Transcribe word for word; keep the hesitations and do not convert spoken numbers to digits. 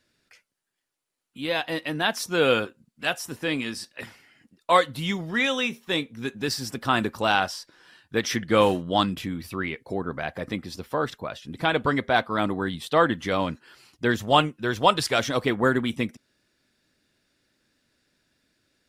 Yeah, and, and that's the that's the thing is, are do you really think that this is the kind of class that should go one, two, three at quarterback? I think is the first question. To kind of bring it back around to where you started, Joe, and there's one there's one discussion. Okay, where do we think